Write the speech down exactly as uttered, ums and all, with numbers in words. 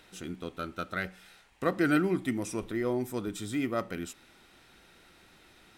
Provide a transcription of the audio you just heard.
centottantatré. Proprio nell'ultimo suo trionfo decisiva per il